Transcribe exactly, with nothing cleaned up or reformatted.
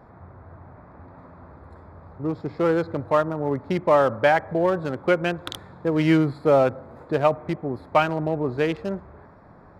Bruce will show you this compartment where we keep our backboards and equipment that we use uh, to help people with spinal immobilization.